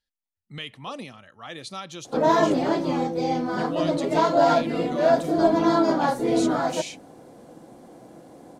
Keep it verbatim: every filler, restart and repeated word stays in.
make money on it, right? It's not just the you want to go, you know, go to research